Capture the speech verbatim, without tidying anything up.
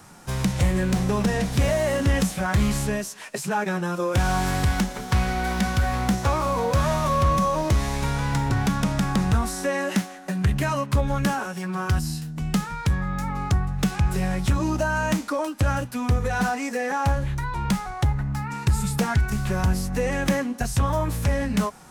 En el mundo de bienes raíces es la ganadora. Oh, oh, oh. Conoce el mercado como nadie más. Te ayuda a encontrar tu lugar ideal. Sus tácticas de venta son fenomenales.